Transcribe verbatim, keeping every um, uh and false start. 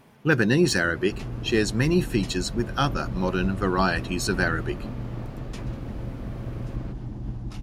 Lebanese Arabic shares many features with other modern varieties of Arabic.